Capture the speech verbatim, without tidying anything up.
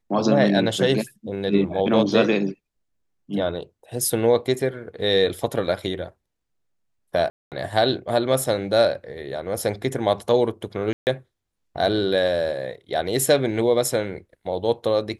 معظم والله انا الرجاله شايف ان الموضوع بينهم ده زغل. مم. يعني تحس ان هو كتر آه، الفتره الاخيره. يعني هل هل مثلا ده آه، يعني مثلا كتر مع تطور التكنولوجيا؟ هل آه، يعني ايه سبب ان هو مثلا موضوع الطلاق دي